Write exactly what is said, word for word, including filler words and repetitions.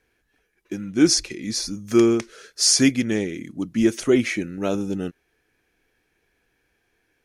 In this case, the Sigynnae would be a Thracian rather than a